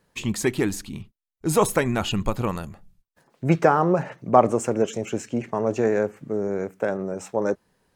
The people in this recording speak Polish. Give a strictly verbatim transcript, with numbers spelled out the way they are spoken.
Sekielski. Zostań naszym patronem. Witam bardzo serdecznie wszystkich, mam nadzieję, w ten słoneczny